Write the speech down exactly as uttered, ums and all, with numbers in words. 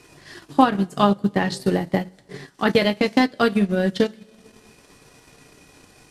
harminc alkotás született. A gyerekeket a gyümölcsök